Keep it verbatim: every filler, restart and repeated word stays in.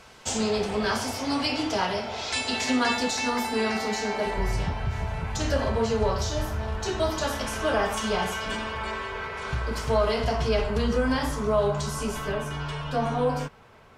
Brzmienie dwunastostrunowej gitary i klimatyczną, snującą się perkusję. Czy to w obozie Łotrzyc, czy podczas eksploracji jaskiń. Utwory takie jak Wilderness, Rope czy Sisters to hołd